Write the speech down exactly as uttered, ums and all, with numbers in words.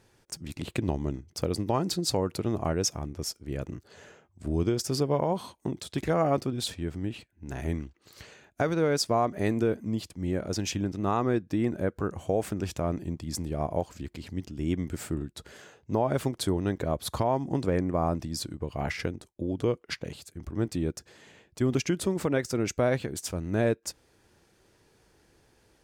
wirklich genommen. zwanzig neunzehn sollte dann alles anders werden. Wurde es das aber auch? Und die klare Antwort ist hier für mich nein. iPadOS war am Ende nicht mehr als ein schillender Name, den Apple hoffentlich dann in diesem Jahr auch wirklich mit Leben befüllt. Neue Funktionen gab es kaum und wenn, waren diese überraschend oder schlecht implementiert. Die Unterstützung von externem Speicher ist zwar nett,